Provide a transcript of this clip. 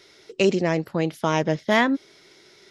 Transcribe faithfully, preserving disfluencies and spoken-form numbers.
eighty-nine point five F M.